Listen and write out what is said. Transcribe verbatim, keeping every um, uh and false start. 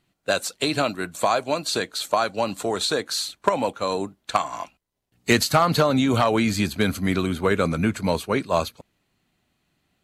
That's eight hundred, five one six, five one four six, promo code TOM. It's Tom telling you how easy it's been for me to lose weight on the Nutrimost weight loss plan.